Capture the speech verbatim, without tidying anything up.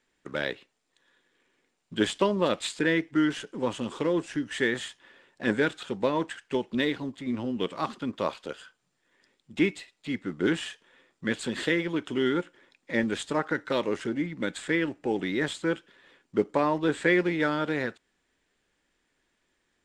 erbij. De standaard streekbus was een groot succes en werd gebouwd tot negentienhonderdachtentachtig. Dit type bus, met zijn gele kleur en de strakke carrosserie met veel polyester, bepaalde vele jaren het